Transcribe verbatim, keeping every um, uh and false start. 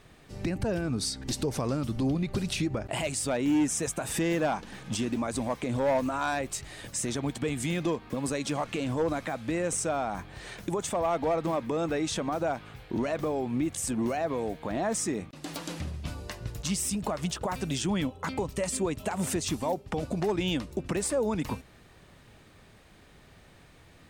oitenta anos. Estou falando do Unicuritiba. É isso aí, sexta-feira, dia de mais um Rock and Roll All Night. Seja muito bem-vindo. Vamos aí de rock and roll na cabeça. E vou te falar agora de uma banda aí chamada Rebel Meets Rebel. Conhece? De cinco a vinte e quatro de junho acontece o oitavo Festival Pão com Bolinho. O preço é único.